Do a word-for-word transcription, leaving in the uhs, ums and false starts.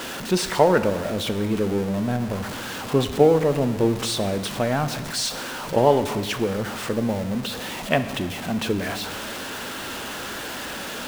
This corridor, as the reader will remember, was bordered on both sides by attics, all of which were, for the moment, empty and to let.